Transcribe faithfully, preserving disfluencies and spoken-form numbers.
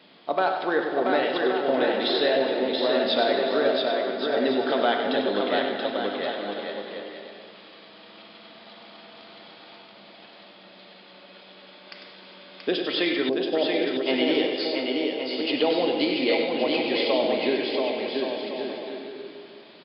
About three or four minutes, we'll point A, set, we'll run sag or grip, and then we'll come back and take a look at it. Take a look at it. This procedure looks procedure, and it is, and it is, but you don't want to deviate from what you just saw me do.